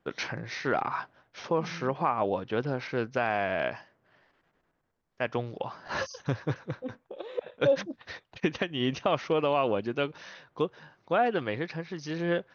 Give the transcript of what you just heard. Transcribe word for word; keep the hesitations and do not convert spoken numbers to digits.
的城市啊，说实嗯，话，我觉得是在在中国。对，但你一定要说的话，我觉得国国外的美食城市其实